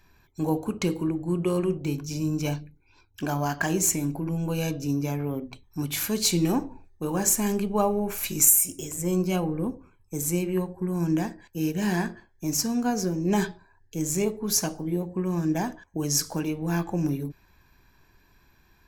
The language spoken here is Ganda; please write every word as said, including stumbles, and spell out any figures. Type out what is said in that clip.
ng'okutte ku luguudo oludda e Jjinja nga waakayisa enkulungo ya Jjinja Road. Mu kifo kino we wasangibwa woofiisi ez'enjawulo ez'ebyokulonda era ensonga zonna ezeekuusa ku byokulonda we zikolebwako mu Uganda.